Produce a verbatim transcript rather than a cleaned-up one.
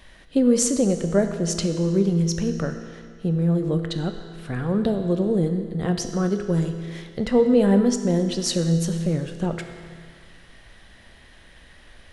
He was sitting at the breakfast table reading his paper. He merely looked up, frowned a little in an absent-minded way, and told me I must manage the servants' affairs without